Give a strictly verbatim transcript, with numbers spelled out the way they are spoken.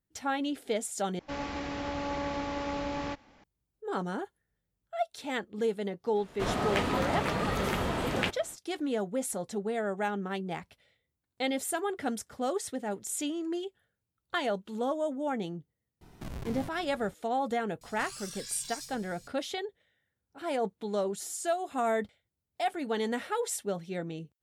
tiny fists on his... Mama, I can't live in a goldfish bowl forever. Just give me a whistle to wear around my neck, and if someone comes close without seeing me, I'll blow a warning. And if I ever fall down a crack or get stuck under a cushion, I'll blow so hard everyone in the house will hear me.